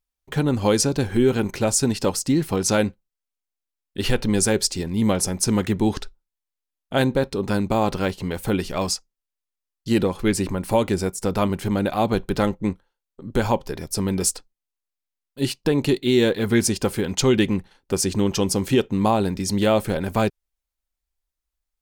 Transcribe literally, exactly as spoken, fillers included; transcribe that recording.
Können Häuser der höheren Klasse nicht auch stilvoll sein? Ich hätte mir selbst hier niemals ein Zimmer gebucht. Ein Bett und ein Bad reichen mir völlig aus. Jedoch will sich mein Vorgesetzter damit für meine Arbeit bedanken, behauptet er zumindest. Ich denke eher, er will sich dafür entschuldigen, dass ich nun schon zum vierten Mal in diesem Jahr für eine weitere